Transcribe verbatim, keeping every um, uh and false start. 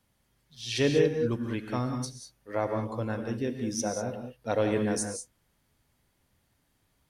ژل لوبریکانت، روان کننده بی ضرر برای نظر